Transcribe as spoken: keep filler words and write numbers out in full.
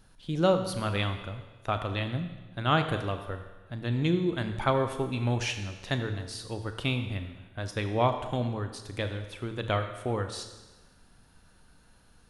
He loves Maryanka, thought Olenin, and I could love her, and a new and powerful emotion of tenderness overcame him as they walked homewards together through the dark forest.